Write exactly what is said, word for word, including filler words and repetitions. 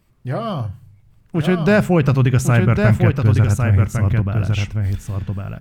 Ja. Úgyhogy ja. de folytatódik a Cyberpunk kétezer-hetvenhét szardobálás.